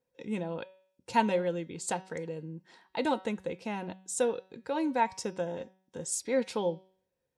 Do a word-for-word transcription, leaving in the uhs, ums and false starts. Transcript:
you know, can they really be separated? And I don't think they can. So going back to the the spiritual